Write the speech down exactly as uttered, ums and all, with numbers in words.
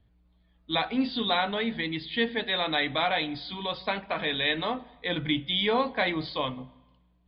La insulanoj venis ĉefe de la najbara insulo Sankta Heleno, el Britio kaj Usono.